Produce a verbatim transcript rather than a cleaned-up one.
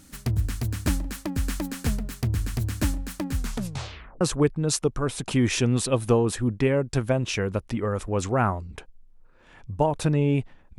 has witnessed the persecutions of those who dared to venture that the earth was round. Botany,